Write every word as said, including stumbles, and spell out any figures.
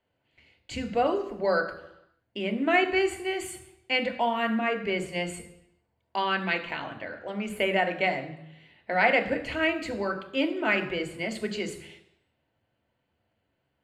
to both work in my business and on my business on my calendar. Let me say that again. All right, I put time to work in my business, which is